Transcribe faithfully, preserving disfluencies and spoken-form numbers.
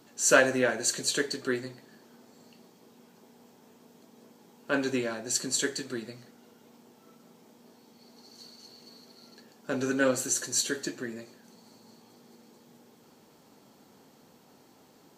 Side of the eye, this constricted breathing. Under the eye, this constricted breathing. Under the nose, this constricted breathing.